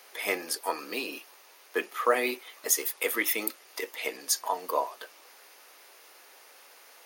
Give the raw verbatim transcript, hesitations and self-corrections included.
depends on me, but pray as if everything depends on God.